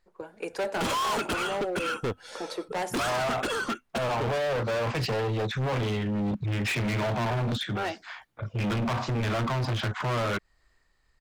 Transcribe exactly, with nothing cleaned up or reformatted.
quoi. Et toi, t'as un moment où, quand tu passes... Bah, alors ouais, bah, en fait, il y, y a toujours les, les chez mes grands-parents, parce que bah, ouais. une bonne partie de mes vacances, à chaque fois...